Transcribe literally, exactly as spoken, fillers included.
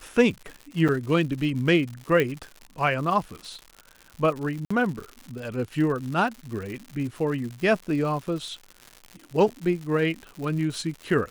think you're going to be made great by an office. But remember that if you're not great before you get the office, you won't be great when you secure it.